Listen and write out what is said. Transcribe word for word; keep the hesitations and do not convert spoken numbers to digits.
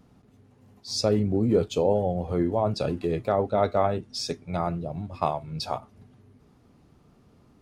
細妹約左我去灣仔嘅交加街食晏飲下午茶